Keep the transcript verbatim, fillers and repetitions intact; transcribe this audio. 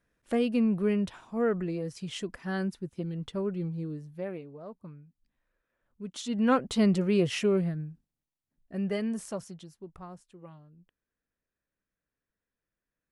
Fagin grinned horribly as he shook hands with him and told him he was very welcome, which did not tend to reassure him. And then the sausages were passed around.